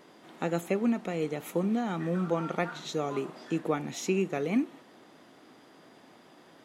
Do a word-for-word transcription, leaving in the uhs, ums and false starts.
Agafeu una paella fonda amb un bon raig d'oli i, quan sigui calent,